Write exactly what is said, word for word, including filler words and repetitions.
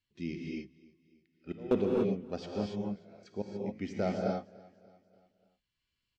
ότι λόγω των βασικών η πίστα